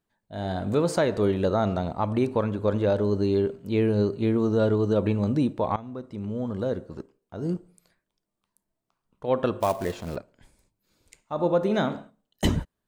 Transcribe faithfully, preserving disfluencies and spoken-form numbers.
விவசாய தொழிலில் தான் இருந்தாங்க. அப்படியே குறைஞ்சி குறைஞ்சி அறுபது எழு எழுபது அறுபது அப்படின்னு வந்து இப்போ ஐம்பத்தி மூணில் இருக்குது, அது டோட்டல் பாப்புலேஷனில். அப்போ பார்த்திங்கன்னா